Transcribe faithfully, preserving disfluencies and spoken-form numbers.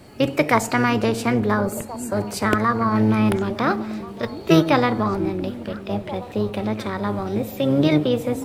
With customization blouse. So చాలా బాగున్నాయి అన్నమాట. ప్రతి కలర్ బాగుందండి, పెట్టే ప్రతి కలర్ చాలా బాగుంది. Single pieces